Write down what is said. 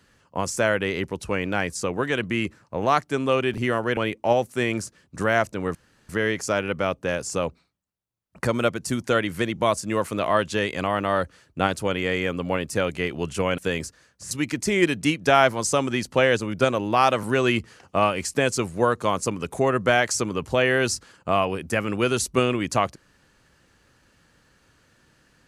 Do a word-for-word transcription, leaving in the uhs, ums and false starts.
on Saturday, April twenty-ninth. So we're going to be locked and loaded here on Radio Money, all things draft, and we're very excited about that. So coming up at two thirty, Vinny Bonsignore from the R J and R and R nine twenty A M, the morning tailgate, will join things. As we continue to deep dive on some of these players, and we've done a lot of really uh, extensive work on some of the quarterbacks, some of the players. Uh, with Devin Witherspoon, we talked